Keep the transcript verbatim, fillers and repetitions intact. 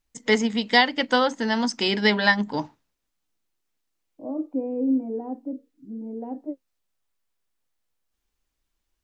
Especificar que todos tenemos que ir de blanco. Ok, me late, me late